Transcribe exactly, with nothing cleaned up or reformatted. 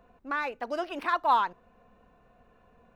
ไม่แต่กูต้องกินข้าวก่อน